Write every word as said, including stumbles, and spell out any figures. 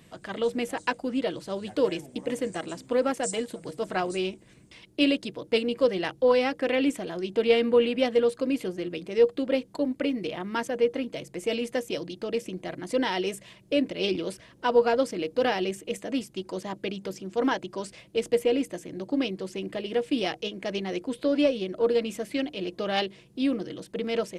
a Carlos Mesa acudir a los auditores y presentar las pruebas del supuesto fraude. El equipo técnico de la O E A que realiza la auditoría en Bolivia de los comicios del veinte de octubre comprende a más de treinta especialistas y auditores internacionales, entre ellos abogados electorales, estadísticos, peritos informáticos, especialistas en documentos, en caligrafía, en cadena de custodia y en organización electoral, y uno de los primeros